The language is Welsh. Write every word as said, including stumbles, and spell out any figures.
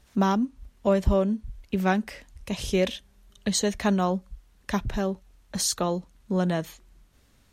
Mam oedd hwn, ifanc, gellir, oesoedd canol, capel, ysgol, mlynedd.